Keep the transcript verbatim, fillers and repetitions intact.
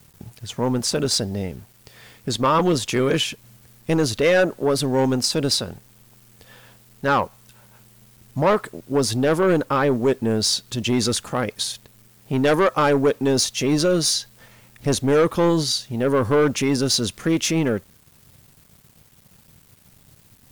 his Roman citizen name. His mom was Jewish, and his dad was a Roman citizen. Now, Mark was never an eyewitness to Jesus Christ. He never eyewitnessed Jesus, his miracles. He never heard Jesus' preaching or